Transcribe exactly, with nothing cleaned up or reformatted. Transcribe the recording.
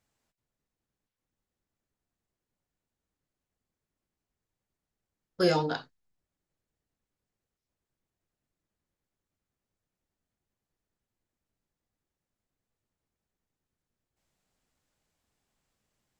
不用的。